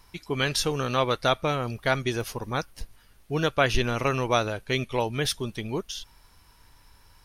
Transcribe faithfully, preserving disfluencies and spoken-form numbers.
Així comença una nova etapa amb canvi de format, una pàgina renovada que inclou més continguts.